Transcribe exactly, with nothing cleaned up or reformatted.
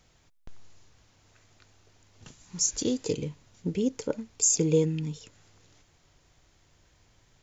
мстители битва вселенной